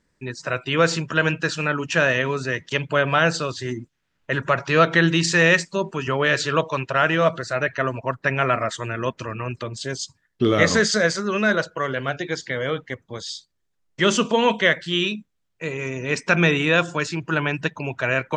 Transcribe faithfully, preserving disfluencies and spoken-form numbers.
administrativa simplemente es una lucha de egos de quién puede más o si el partido aquel dice esto, pues yo voy a decir lo contrario a pesar de que a lo mejor tenga la razón el otro, ¿no? Entonces, esa Claro. es, esa es una de las problemáticas que veo y que pues yo supongo que aquí eh, esta medida fue simplemente como querer